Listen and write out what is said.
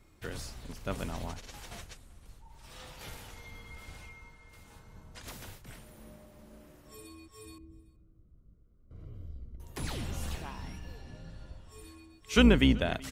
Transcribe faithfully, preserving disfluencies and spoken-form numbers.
It's definitely not why. Shouldn't have eaten that.